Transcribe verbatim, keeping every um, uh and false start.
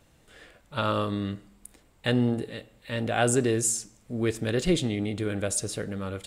Um, and, and as it is with meditation, you need to invest a certain amount of